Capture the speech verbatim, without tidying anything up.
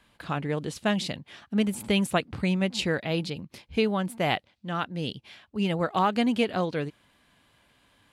mitochondrial dysfunction. I mean, it's things like premature aging. Who wants that? Not me. You know, we're all going to get older.